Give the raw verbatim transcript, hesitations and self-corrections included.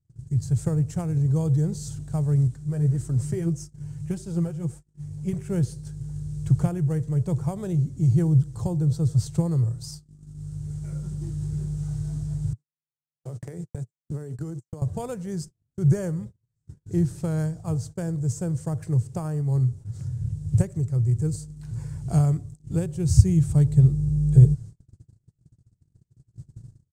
It's a fairly challenging audience covering many different fields. Just as a matter of interest to calibrate my talk, how many here would call themselves astronomers? Okay, that's very good. So apologies to them if uh, I'll spend the same fraction of time on technical details. Um, let's just see if I can... Uh,